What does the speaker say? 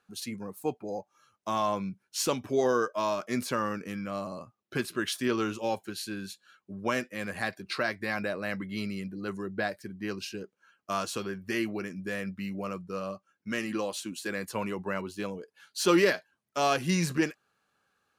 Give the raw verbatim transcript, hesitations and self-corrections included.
receiver in football. Um, some poor uh, intern in uh, Pittsburgh Steelers offices went and had to track down that Lamborghini and deliver it back to the dealership uh, so that they wouldn't then be one of the many lawsuits that Antonio Brown was dealing with. So, yeah, uh, he's been